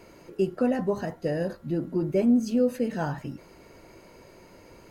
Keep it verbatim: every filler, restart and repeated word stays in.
et collaborateur de Gaudenzio Ferrari.